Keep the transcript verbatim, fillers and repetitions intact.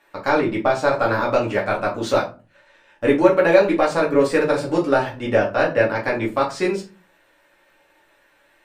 kali di Pasar Tanah Abang, Jakarta Pusat. Ribuan pedagang di pasar grosir tersebutlah didata dan akan divaksin